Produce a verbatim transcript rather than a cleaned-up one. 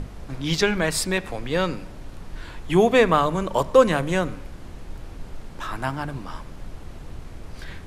이 절 말씀에 보면 욥의 마음은 어떠냐면 반항하는 마음.